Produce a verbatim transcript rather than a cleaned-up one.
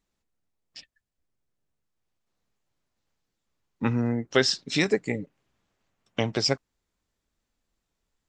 Mm, pues fíjate que empecé